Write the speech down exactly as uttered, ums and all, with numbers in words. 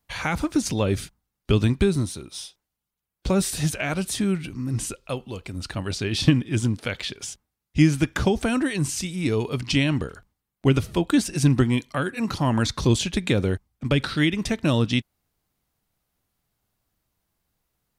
half of his life building businesses. Plus, his attitude and his outlook in this conversation is infectious. He is the co-founder and C E O of Jamber, where the focus is in bringing art and commerce closer together and by creating technology.